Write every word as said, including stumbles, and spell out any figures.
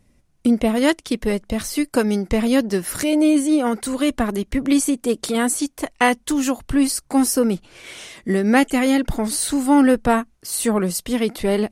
Une période qui peut être perçue comme une période de frénésie entourée par des publicités qui incitent à toujours plus consommer. Le matériel prend souvent le pas sur le spirituel